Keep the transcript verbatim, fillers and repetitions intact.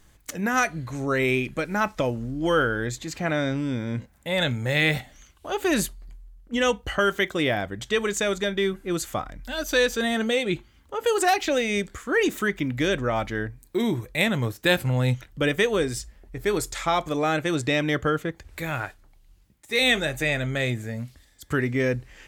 not great, but not the worst. Just kind of mm. anime. Well, if it's, you know, perfectly average, did what it said it was gonna do, it was fine. I'd say it's an anime maybe. Well, if it was actually pretty freaking good, Roger. Ooh, animals definitely. But if it was, if it was top of the line, if it was damn near perfect, God, damn, that's animazing. It's pretty good.